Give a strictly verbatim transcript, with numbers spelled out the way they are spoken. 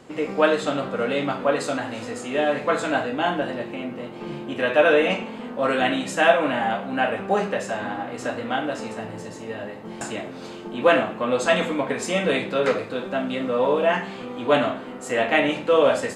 cuáles son los problemas, cuáles son las necesidades, cuáles son las demandas de la gente y tratar de organizar una, una respuesta a esa, esas demandas y esas necesidades. Y bueno, con los años fuimos creciendo y esto es lo que están viendo ahora y bueno, Sedacá en esto hace